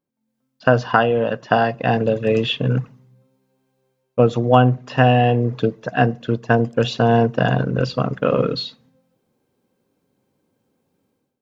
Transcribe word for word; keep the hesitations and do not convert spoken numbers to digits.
has higher attack and evasion. Goes one ten to and to ten percent, and this one goes